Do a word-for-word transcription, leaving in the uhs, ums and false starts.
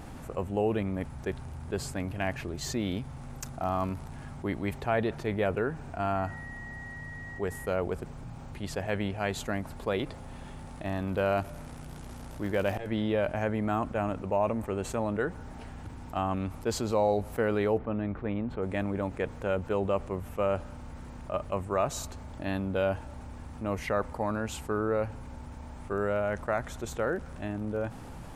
of loading that, that this thing can actually see. Um, we, we've tied it together uh, with, uh, with a piece of heavy high-strength plate, and uh, we've got a heavy, uh, a heavy mount down at the bottom for the cylinder. Um, this is all fairly open and clean, so again we don't get uh, buildup of, uh, uh, of rust, and uh, no sharp corners for, uh, for uh, cracks to start. And uh,